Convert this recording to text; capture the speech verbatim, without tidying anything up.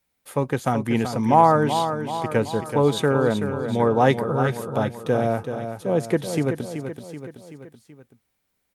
focus on focus Venus on and Mars, Mars because they're because closer, they're closer and more like Earth, Earth but uh, uh, it's always good to see what the